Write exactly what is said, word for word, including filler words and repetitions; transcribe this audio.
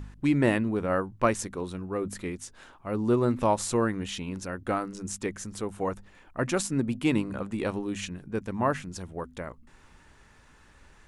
We men, with our bicycles and road skates, our Lilienthal soaring machines, our guns and sticks and so forth, are just in the beginning of the evolution that the Martians have worked out.